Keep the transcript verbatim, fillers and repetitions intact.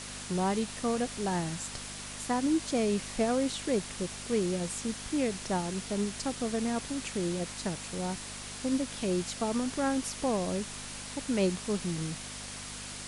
Bloody coat at last. Sammy Jay fairly shrieked with glee as he peered down from the top of an apple tree at Joshua in the cage Farmer Brown's boy had made for him.